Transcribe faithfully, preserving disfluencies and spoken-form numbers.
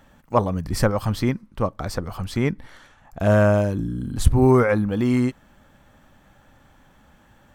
والله ما أدري سبعة وخمسين توقع سبعة وخمسين. آه الأسبوع المليء